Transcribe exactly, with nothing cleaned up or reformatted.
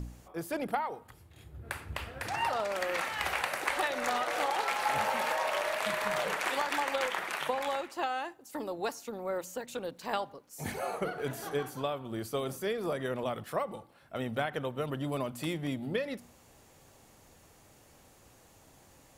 It's Sidney Powell. Hey, Marco. You like my little bolo tie? It's from the Western wear section at Talbot's. it's, it's lovely. So it seems like you're in a lot of trouble. I mean, back in November, you went on T V many times.